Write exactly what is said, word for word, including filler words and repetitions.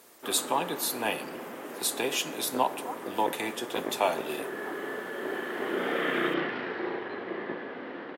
Despite its name, the station is not located entirely.